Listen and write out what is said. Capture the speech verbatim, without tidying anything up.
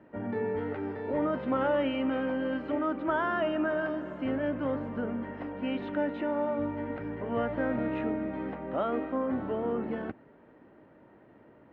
Unutmaymiz, unutmaymiz seni do'stim, hech qachon vatan uchun qalqon bo'lgan